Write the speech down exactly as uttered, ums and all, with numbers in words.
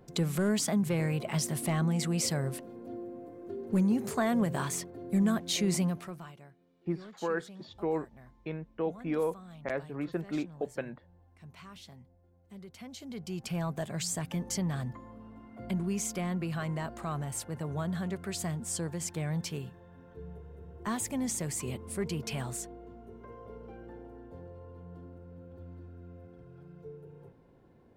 diverse and varied as the families we serve. When you plan with us, you're not choosing a provider. His first store in Tokyo has recently opened. Compassion and attention to detail that are second to none. And we stand behind that promise with a one hundred percent service guarantee. Ask an associate for details.